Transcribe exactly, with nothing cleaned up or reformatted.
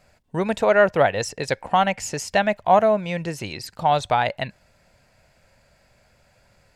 Rheumatoid arthritis is a chronic systemic autoimmune disease caused by an